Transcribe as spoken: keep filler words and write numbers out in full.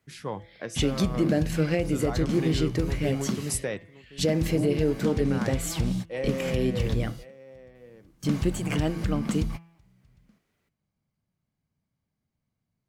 Je guide des bains de forêt et des ateliers végétaux créatifs. J'aime fédérer autour de mes passions et créer du lien. D'une petite graine plantée,